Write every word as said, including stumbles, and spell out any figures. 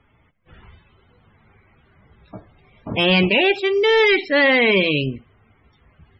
And there's another thing.